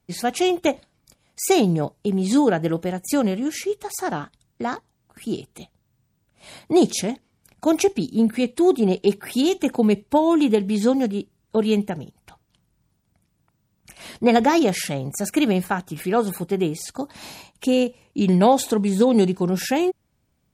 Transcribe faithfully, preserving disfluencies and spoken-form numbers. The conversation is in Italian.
soddisfacente, segno e misura dell'operazione riuscita sarà la quiete. Nietzsche concepì inquietudine e quiete come poli del bisogno di orientamento. Nella Gaia Scienza scrive infatti il filosofo tedesco che il nostro bisogno di conoscenza